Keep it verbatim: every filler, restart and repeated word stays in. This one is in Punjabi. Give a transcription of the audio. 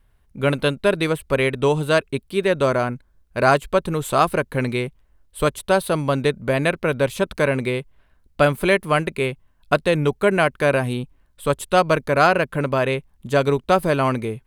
ਗਣਤੰਤਰ ਦਿਵਸ ਪਰੇਡ ਦੋ ਹਜ਼ਾਰ ਇੱਕੀ ਦੇ ਦੌਰਾਨ ਰਾਜਪਥ ਨੂੰ ਸਾਫ਼ ਰੱਖਣਗੇ, ਸਵੱਛਤਾ ਸੰਬੰਧਿਤ ਬੈਨਰ ਪ੍ਰਦਰਸ਼ਤ ਕਰਨਗੇ, ਪੰਫਲੇਟ ਵੰਡ ਕੇ ਅਤੇ ਨੁੱਕੜ ਨਾਟਕਾਂ ਰਾਹੀਂ ਸਵੱਛਤਾ ਬਰਕਰਾਰ ਰੱਖਣ ਬਾਰੇ ਜਾਗਰੂਕਤਾ ਫੈਲਾਉਣਗੇ।